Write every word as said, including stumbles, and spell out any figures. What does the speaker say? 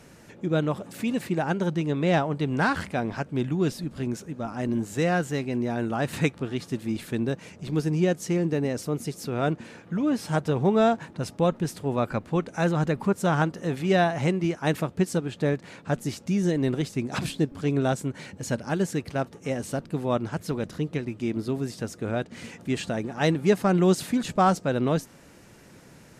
über noch viele, viele andere Dinge mehr. Und im Nachgang hat mir Louis übrigens über einen sehr, sehr genialen Lifehack berichtet, wie ich finde. Ich muss ihn hier erzählen, denn er ist sonst nicht zu hören. Louis hatte Hunger, das Bordbistro war kaputt, also hat er kurzerhand via Handy einfach Pizza bestellt, hat sich diese in den richtigen Abschnitt bringen lassen. Es hat alles geklappt, er ist satt geworden, hat sogar Trinkgeld gegeben, so wie sich das gehört. Wir steigen ein, wir fahren los. Viel Spaß bei der neuesten